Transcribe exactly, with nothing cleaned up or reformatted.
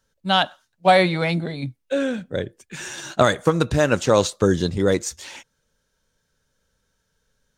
not why are you angry? Right. All right. From the pen of Charles Spurgeon, he writes,